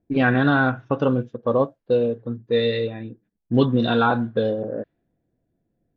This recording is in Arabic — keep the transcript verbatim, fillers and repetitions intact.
يعني أنا في فترة من الفترات آه، كنت آه، يعني مدمن ألعاب